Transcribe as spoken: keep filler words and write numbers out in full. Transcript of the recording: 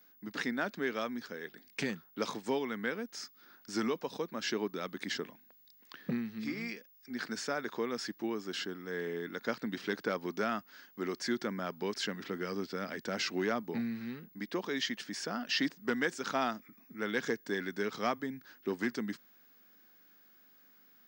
מבחינת מרב מיכאלי, כן. לחבור למרץ, זה לא פחות מאשר הודעה בכישלון. Mm-hmm. היא נכנסה לכל הסיפור הזה של לקחת מפלגת העבודה ולהוציא אותה מהבוץ שהמפלגה הזאת הייתה שרויה בו, mm-hmm. מתוך איזושהי תפיסה שהיא באמת צריכה ללכת לדרך רבין, להוביל את המפלגה,